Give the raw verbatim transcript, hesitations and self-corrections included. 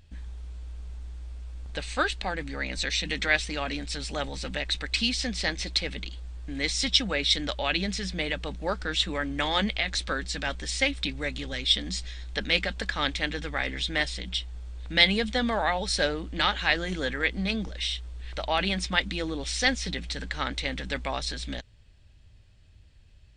The first part of your answer should address the audience's levels of expertise and sensitivity. In this situation, the audience is made up of workers who are non-experts about the safety regulations that make up the content of the writer's message. Many of them are also not highly literate in English. The audience might be a little sensitive to the content of their boss's message.